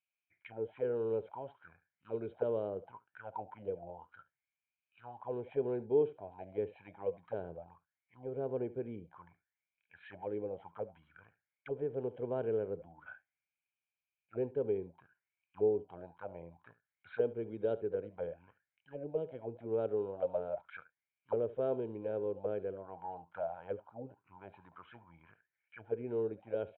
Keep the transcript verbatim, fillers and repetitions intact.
che si erano nascoste non restava altro che la conchiglia vuota. Non conoscevano il bosco né gli esseri che lo abitavano, ignoravano i pericoli e se volevano sopravvivere dovevano trovare la radura. Lentamente, molto lentamente, sempre guidate da ribelli, le lumache continuarono la marcia, ma la fame minava ormai la loro volontà e alcune, invece di proseguire, preferirono ritirarsi